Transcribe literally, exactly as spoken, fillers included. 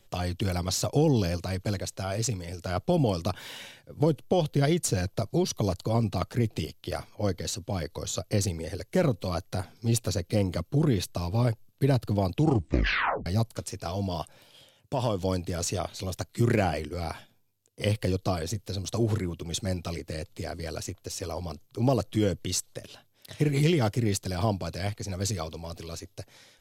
tai työelämässä olleilta, ei pelkästään esimiehiltä ja pomoilta. Voit pohtia itse, että uskallatko antaa kritiikkiä oikeissa paikoissa esimiehille, kertoa, että mistä se kenkä puristaa vai pidätkö vaan turpaa ja jatkat sitä omaa pahoinvointiasi ja sellaista kyräilyä, ehkä jotain sitten semmoista uhriutumismentaliteettia vielä sitten siellä oman, omalla työpisteellä. Hiljaa kiristelee hampaita ja ehkä siinä vesiautomaatilla sitten